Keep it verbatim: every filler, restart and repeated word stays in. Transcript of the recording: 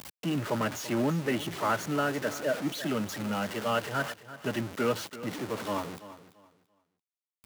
Die Information, welche Phasenlage das R Y-Signal gerade hat, wird im Burst mit übertragen.